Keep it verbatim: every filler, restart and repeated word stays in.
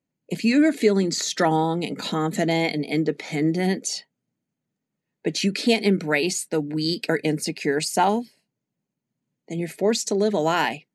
If you are feeling strong and confident and independent, but you can't embrace the weak or insecure self, then you're forced to live a lie.